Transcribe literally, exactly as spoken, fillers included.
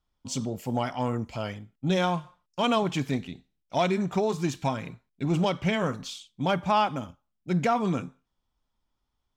responsible for my own pain. Now, I know what you're thinking. I didn't cause this pain. It was my parents, my partner, the government.